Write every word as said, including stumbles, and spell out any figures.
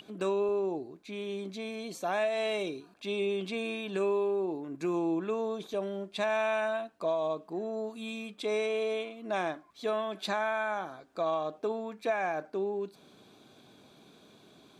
đồ chi chi sai chi chi lu ru lu xiong cha có cú y chế nè xiong cha có tu cha tu